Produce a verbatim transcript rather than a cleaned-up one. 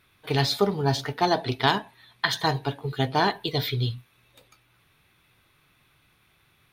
perquè les fórmules que cal aplicar estan per concretar i definir.